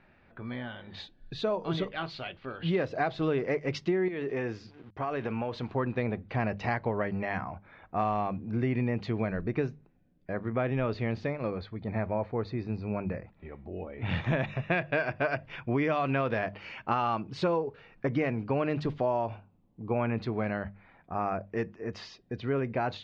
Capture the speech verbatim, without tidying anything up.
commands so, on so the outside first. Yes, absolutely. E- exterior is probably the most important thing to kind of tackle right now, um, leading into winter, because everybody knows here in Saint Louis we can have all four seasons in one day. Yeah, boy. We all know that. Um, so again, going into fall, going into winter, uh, it, it's it's really God's